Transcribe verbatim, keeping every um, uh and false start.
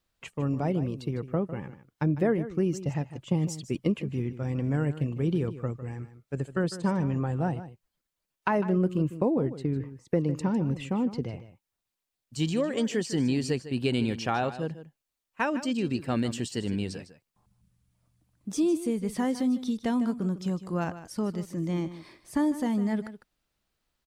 for inviting me to your program. I'm very pleased to have the chance to be interviewed by an American radio program for the first time in my life. I've been looking forward to spending time with Sean today. Did your interest in music begin in your childhood? How did you become interested in music? 人生で最初に聴いた音楽の記憶は、そうですね、さんさいになる